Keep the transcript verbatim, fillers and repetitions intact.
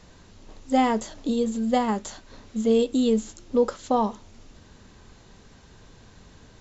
That is that there is look for